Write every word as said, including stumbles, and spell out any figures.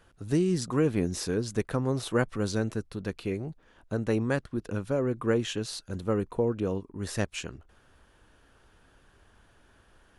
These grievances the commons represented to the king, and they met with a very gracious and very cordial reception.